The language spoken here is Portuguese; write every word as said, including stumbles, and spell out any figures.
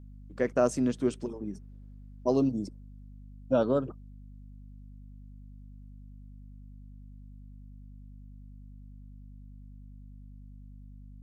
O que é que está assim nas tuas playlists? Fala-me disso. Já agora?